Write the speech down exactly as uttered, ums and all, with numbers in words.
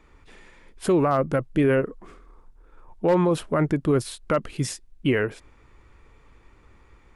so loud that Peter almost wanted to stop his ears.